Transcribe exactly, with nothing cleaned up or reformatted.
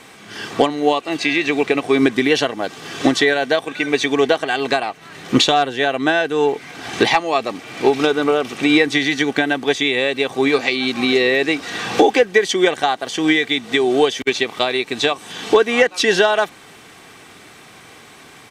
والمواطن تيجي تيقول لك انا خويا ما ديرليش الرماد، وانت راه داخل كما تيقولوا داخل على القرع مشارجي رماد والحمواضم، وبنادم راه الكليان تيجي تيقول لك انا بغا شي هادي اخويا وحيد لي هادي، وكدير شويه الخاطر شويه كيديو هو شويه تيبقى ليك انت، وهذه هي التجاره.